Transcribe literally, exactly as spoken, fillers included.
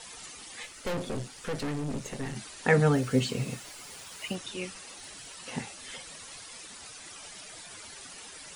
Thank you for joining me today. I really appreciate it. Thank you. Okay.